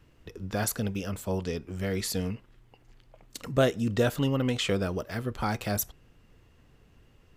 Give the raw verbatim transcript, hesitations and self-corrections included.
That's going to be unfolded very soon. But you definitely want to make sure that whatever podcast